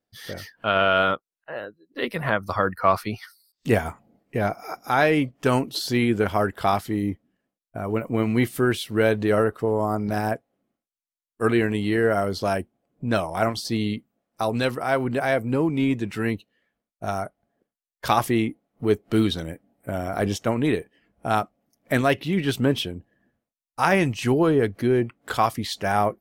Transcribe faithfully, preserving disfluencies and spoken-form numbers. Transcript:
Yeah. Uh, they can have the hard coffee. Yeah. Yeah. I don't see the hard coffee. Uh, when, when we first read the article on that earlier in the year, I was like, no, I don't see, I'll never, I would, I have no need to drink, uh, coffee with booze in it. Uh, I just don't need it. Uh, and like you just mentioned, I enjoy a good coffee stout